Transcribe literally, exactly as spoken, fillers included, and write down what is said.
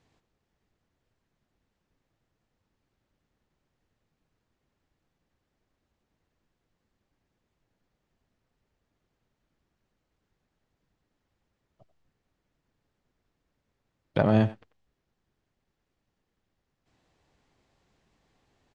تمام.